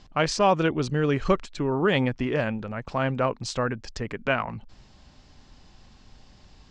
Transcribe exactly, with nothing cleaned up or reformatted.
I saw that it was merely hooked to a ring at the end, and I climbed out and started to take it down.